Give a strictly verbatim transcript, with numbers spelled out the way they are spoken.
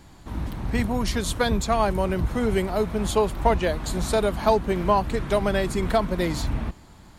People should spend time on improving open source projects instead of helping market-dominating companies.